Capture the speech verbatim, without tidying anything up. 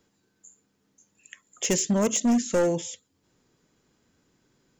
чесночный соус